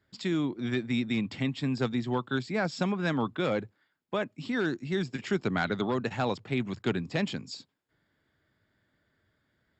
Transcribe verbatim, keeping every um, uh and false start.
to the, the the intentions of these workers, yeah, some of them are good, but here here's the truth of the matter: the road to hell is paved with good intentions.